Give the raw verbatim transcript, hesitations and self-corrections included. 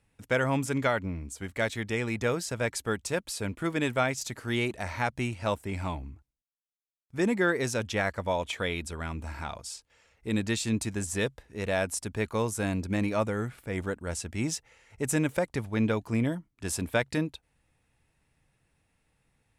With Better Homes and Gardens, we've got your daily dose of expert tips and proven advice to create a happy, healthy home. Vinegar is a jack of all trades around the house. In addition to the zip it adds to pickles and many other favorite recipes, it's an effective window cleaner, disinfectant,